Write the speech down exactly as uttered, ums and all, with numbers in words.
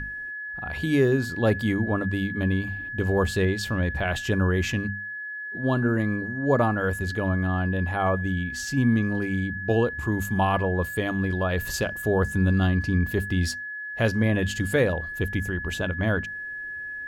Uh, he is, like you, one of the many divorcees from a past generation, wondering what on earth is going on and how the seemingly bulletproof model of family life set forth in the nineteen fifties has managed to fail fifty-three percent of marriage.